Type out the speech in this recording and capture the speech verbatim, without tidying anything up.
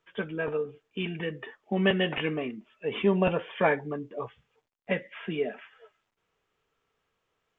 Tested levels yielded hominid remains, a humorous fragment of H C F.